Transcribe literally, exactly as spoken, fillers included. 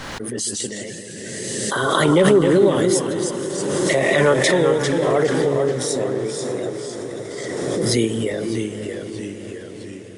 Visit today. Uh, I never realized, uh, and until the article was uh, the uh, the. Uh, the